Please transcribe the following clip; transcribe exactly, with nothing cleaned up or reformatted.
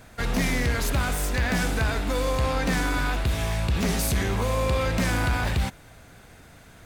Нас не догонят, и сегодня